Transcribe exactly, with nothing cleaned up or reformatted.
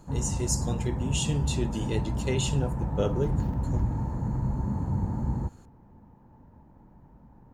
Is his contribution to the education of the public?